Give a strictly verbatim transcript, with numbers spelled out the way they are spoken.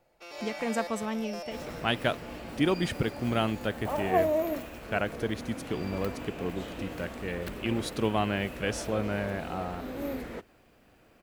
Ďakujem za pozvanie, vítajte. Majka, ty robíš pre Qumran také tie charakteristické umelecké produkty, také ilustrované, kreslené a